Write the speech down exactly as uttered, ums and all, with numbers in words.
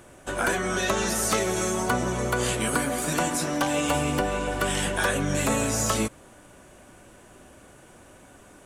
I miss you. You're everything to me. I miss you.